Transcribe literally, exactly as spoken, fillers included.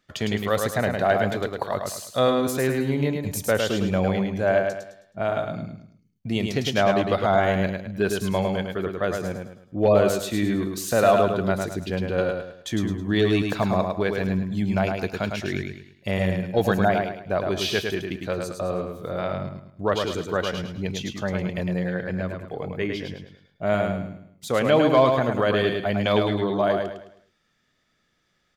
opportunity for us to kind of dive into the crux of the State of the Union, especially knowing that um, the intentionality behind this moment for the president was to set out a domestic agenda to really come up with and unite the country. And overnight, that was shifted because of um, Russia's aggression against Ukraine and their inevitable invasion. Um, so I know we've all kind of read it. I know we were like,